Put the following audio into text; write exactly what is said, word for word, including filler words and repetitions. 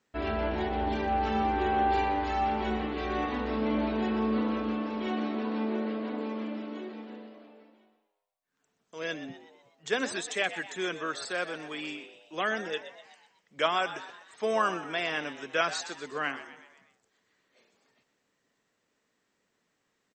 Well, in Genesis chapter two and verse seven, we learn that God formed man of the dust of the ground.